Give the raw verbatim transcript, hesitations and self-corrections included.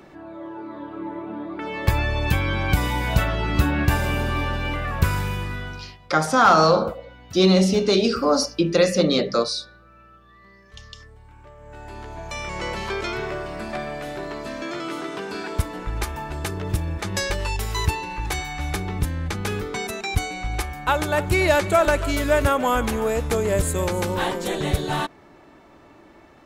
Casado, tiene siete hijos y trece nietos. Alaki atolaki lena mwami weto yeso.